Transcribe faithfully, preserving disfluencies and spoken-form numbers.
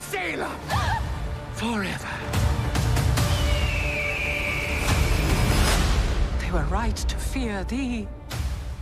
Salem! Forever. They were right to fear thee.